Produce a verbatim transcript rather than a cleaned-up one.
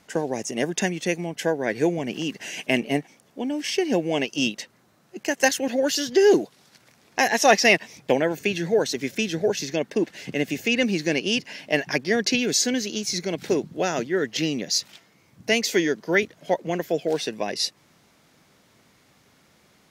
trail rides, and every time you take him on a trail ride, he'll want to eat. And, and well, no shit, he'll want to eat. God, that's what horses do. That's like saying, don't ever feed your horse. If you feed your horse, he's going to poop. And if you feed him, he's going to eat. And I guarantee you, as soon as he eats, he's going to poop. Wow, you're a genius. Thanks for your great, wonderful horse advice.